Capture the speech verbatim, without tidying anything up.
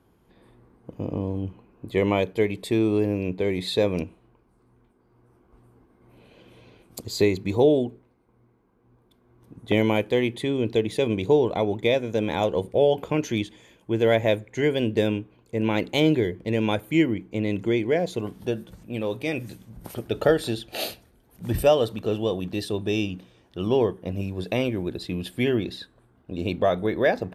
Um, Jeremiah thirty-two and thirty-seven. It says, behold, Jeremiah thirty-two and thirty-seven, behold, I will gather them out of all countries whither I have driven them in mine anger and in my fury and in great wrath. So, the, you know, again, the, the curses befell us because what? We disobeyed the Lord, and he was angry with us. He was furious. He brought great wrath upon us.